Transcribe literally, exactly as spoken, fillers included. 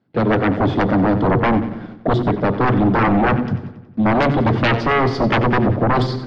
Chiar dacă am fost la campionatul european cu spectatori în două mii opt, în momentul de față sunt atât de bucuros